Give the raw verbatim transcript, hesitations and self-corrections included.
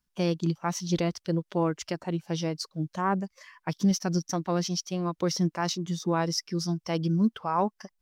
pegue, ele passa direto pelo porto, que a tarifa já é descontada. Aqui no estado de São Paulo, a gente tem uma porcentagem de usuários que usam tag muito alta,